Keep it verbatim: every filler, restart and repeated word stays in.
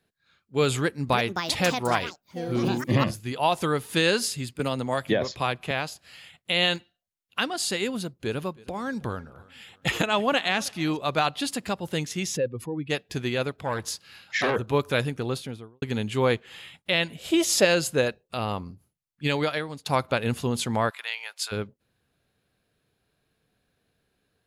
was written by, written by Ted, Ted Wright, Wright, who is the author of Fizz. He's been on the Marketing yes. Book podcast. And I must say it was a bit of a barn burner. And I want to ask you about just a couple things he said before we get to the other parts sure. of the book that I think the listeners are really going to enjoy. And he says that, um, you know, we, everyone's talked about influencer marketing. It's a